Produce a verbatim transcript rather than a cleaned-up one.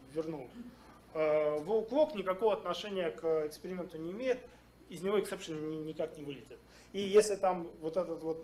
верну. Walk-walk никакого отношения к эксперименту не имеет, из него эксепшн никак не вылетит. И если там вот этот вот